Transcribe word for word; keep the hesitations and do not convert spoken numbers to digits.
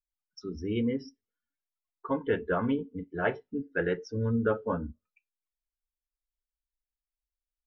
zu sehen ist, kommt der Dummy mit leichten Verletzungen davon.